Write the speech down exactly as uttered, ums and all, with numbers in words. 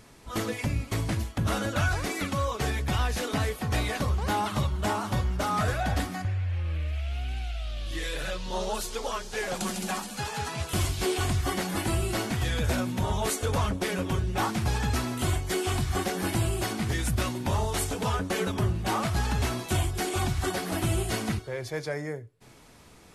Most wanted Munda. Yeah, most wanted Munda. He's the most wanted Munda. पैसे चाहिए